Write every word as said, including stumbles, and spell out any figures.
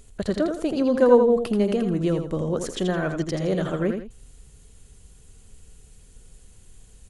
But I don't think you will go a-walking again with your beau at such an hour of the day in a hurry.